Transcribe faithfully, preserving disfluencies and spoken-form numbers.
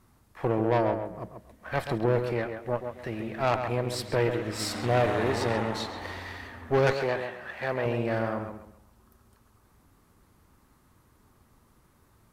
for a while. I have to work out what the R P M speed of this motor is and work out how many um,